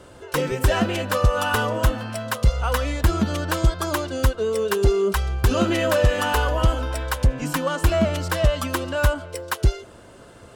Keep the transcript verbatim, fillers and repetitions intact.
If you tell me go out, how will you do, do, do, do, do, do, do? Do me where I want. You see what's late, you know.